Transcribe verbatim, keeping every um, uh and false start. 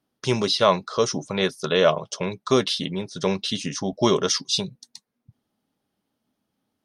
并不像可数分列子那样从个体名词中提取出固有的属性。